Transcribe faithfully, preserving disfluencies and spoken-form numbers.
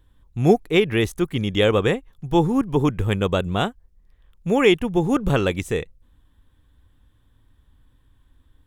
মোক এই ড্ৰেছটো কিনি দিয়াৰ বাবে বহুত বহুত ধন্যবাদ, মা! মোৰ এইটো বহুত ভাল লাগিছে।